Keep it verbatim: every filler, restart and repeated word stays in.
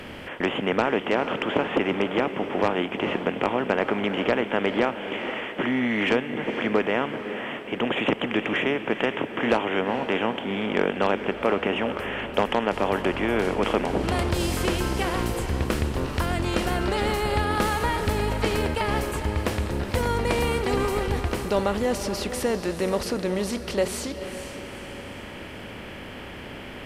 Le cinéma, le théâtre, tout ça, c'est des médias pour pouvoir véhiculer cette bonne parole. Ben, la comédie musicale est un média plus jeune, plus moderne, et donc susceptible de toucher peut-être plus largement des gens qui euh, n'auraient peut-être pas l'occasion d'entendre la parole de Dieu euh, autrement. Dans Maria se succèdent des morceaux de musique classique